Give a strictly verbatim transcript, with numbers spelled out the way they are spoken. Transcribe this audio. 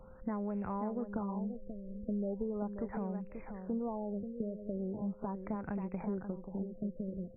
Now when all were gone, and nobody left at home, Cinderella went fearfully and sat down under the hazel tree and waited.